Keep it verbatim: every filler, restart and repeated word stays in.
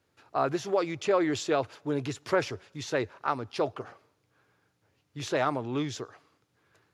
Uh, this is what you tell yourself when it gets pressure. You say, I'm a choker. You say, I'm a loser.